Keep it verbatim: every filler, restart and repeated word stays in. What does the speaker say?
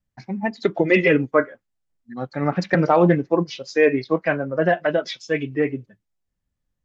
عشان حته الكوميديا المفاجاه. ما كان ما حدش كان متعود ان ثور بالشخصيه دي. ثور كان لما بدا بدا بشخصيه جديه جدا.